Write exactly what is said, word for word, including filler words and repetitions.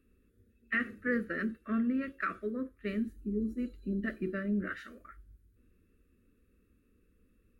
At present, only a couple of trains use it in the evening rush hour.